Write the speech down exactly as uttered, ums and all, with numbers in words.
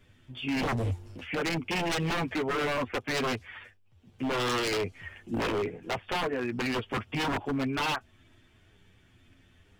Fiorentina e non che volevano sapere le, le, la storia del Brillio Sportivo, come nasce,